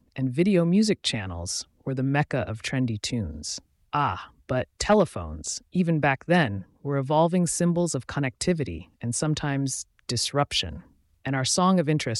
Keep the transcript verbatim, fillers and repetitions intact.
and video music channels were the mecca of trendy tunes. Ah, but telephones, even back then, were evolving symbols of connectivity and sometimes disruption. And our song of interest